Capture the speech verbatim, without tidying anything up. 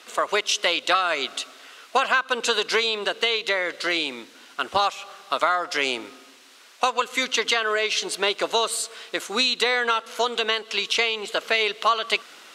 for which they died? What happened to the dream that they dared dream? And what of our dream? What will future generations make of us if we dare not fundamentally change the failed politics